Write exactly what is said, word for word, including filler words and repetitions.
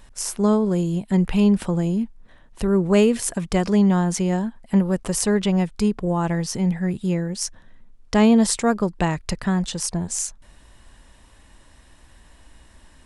slowly and painfully, through waves of deadly nausea and with the surging of deep waters in her ears, Diana struggled back to consciousness.